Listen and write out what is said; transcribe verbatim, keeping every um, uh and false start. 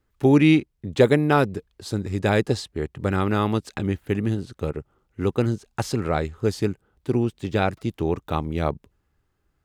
پوٗرۍ جگن ناتھ سنٛز ہدایتَس پٮ۪ٹھ بناونہٕ آمٕژ اَمہِ فِلمہِ کٔر لُکن ہٕنٛز اصل راے حٲصِل تہٕ روٗز تجارتی طور کامیاب۔